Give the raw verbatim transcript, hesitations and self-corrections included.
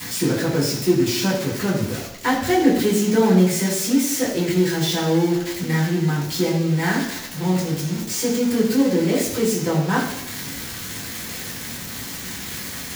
sur la capacité de chaque candidat. Après le président en exercice, Eri Rajaonarimampianina, vendredi, c'était au tour de l'ex-président Marc